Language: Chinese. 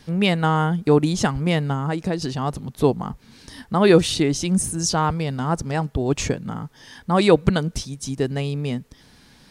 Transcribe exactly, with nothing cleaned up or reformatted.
面啊，有理想面啊，他一开始想要怎么做嘛，然后有血腥厮杀面啊，他怎么样夺权啊，然后也有不能提及的那一面。